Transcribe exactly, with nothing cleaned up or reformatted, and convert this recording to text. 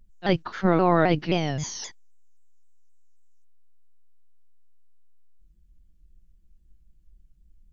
Acroragus.